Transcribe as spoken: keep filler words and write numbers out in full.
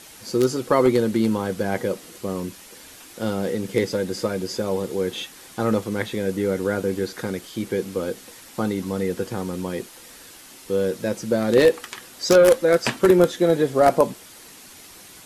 So this is probably going to be my backup phone uh, in case I decide to sell it, which I don't know if I'm actually going to do. I'd rather just kind of keep it, but if I need money at the time, I might. But that's about it. So that's pretty much going to just wrap up